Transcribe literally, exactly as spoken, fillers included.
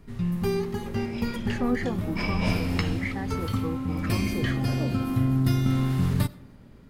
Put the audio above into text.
双扇弧窗为沙蟹科弧窗蟹属的动物。